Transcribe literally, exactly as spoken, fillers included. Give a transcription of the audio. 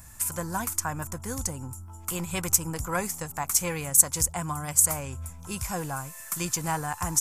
for the lifetime of the building, inhibiting the growth of bacteria such as M R S A, E. coli, Legionella and